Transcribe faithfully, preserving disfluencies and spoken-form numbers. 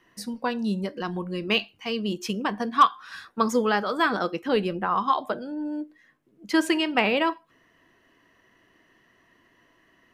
xung quanh nhìn nhận là một người mẹ thay vì chính bản thân họ. Mặc dù là rõ ràng là ở cái thời điểm đó họ vẫn chưa sinh em bé đâu.